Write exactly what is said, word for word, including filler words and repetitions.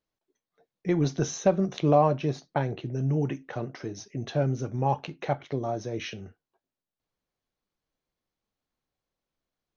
It was the seventh largest bank in the Nordic countries in terms of market capitalization.